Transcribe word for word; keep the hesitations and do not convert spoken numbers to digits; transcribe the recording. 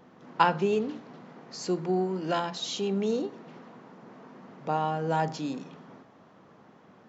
Arvind Subbulakshmi Balaji